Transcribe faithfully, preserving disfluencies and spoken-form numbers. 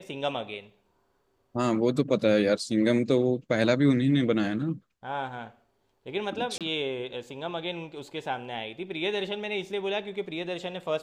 Singham again. हाँ वो तो पता है यार, सिंघम तो वो पहला भी उन्हीं ने बनाया ना। हाँ हाँ। लेकिन मतलब अच्छा। ये सिंघम अगेन उसके सामने आई थी। प्रियदर्शन मैंने इसलिए बोला क्योंकि प्रियदर्शन ने फर्स्ट